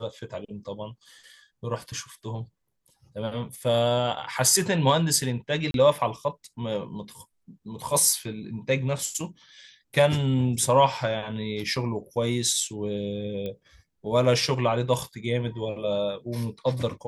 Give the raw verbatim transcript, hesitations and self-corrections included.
لفيت عليهم طبعا ورحت شفتهم. تمام. فحسيت ان مهندس الانتاج اللي واقف على الخط متخصص في الانتاج نفسه كان بصراحة يعني شغله كويس و... ولا الشغل عليه ضغط جامد ولا ومتقدر